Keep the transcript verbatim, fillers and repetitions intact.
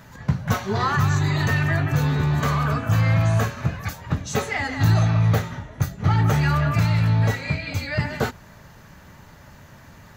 Watching every move on her face. She said, look, what's your game, baby?